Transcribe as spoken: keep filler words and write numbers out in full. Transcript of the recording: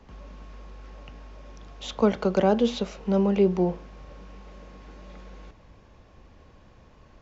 сколько градусов на малибу